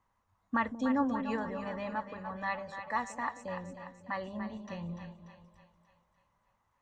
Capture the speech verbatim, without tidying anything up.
Martino murió de un edema pulmonar en su casa en Malindi, Kenia.